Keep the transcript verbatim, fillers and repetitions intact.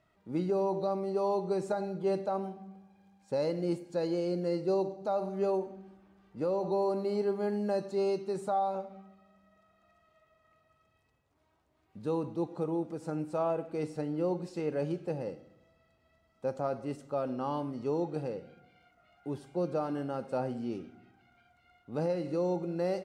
वियोगम योग संज्ञितम सनिश्चयेन योक्तव्यो योगो निर्विण्ण चेतसा। जो दुख रूप संसार के संयोग से रहित है तथा जिसका नाम योग है उसको जानना चाहिए। वह योग न